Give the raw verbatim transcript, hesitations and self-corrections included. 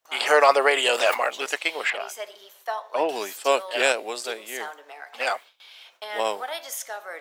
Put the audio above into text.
He uh, heard on the radio that Martin Luther King was shot. He said he felt like Holy he fuck, yeah, it was that year. Sound American. Yeah. And Whoa. What I discovered